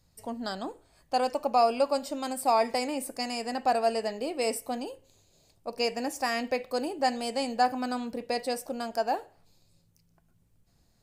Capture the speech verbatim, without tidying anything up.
వేసుకుంటున్నాను. తర్వాత ఒక బౌల్లో కొంచెం మన సాల్ట్ అయినా ఇసుకైనా ఏదైనా పర్వాలేదండి వేసుకొని ఒక ఏదైనా స్టాండ్ పెట్టుకొని దాని మీద ఇందాక మనం ప్రిపేర్ చేసుకున్నాం కదా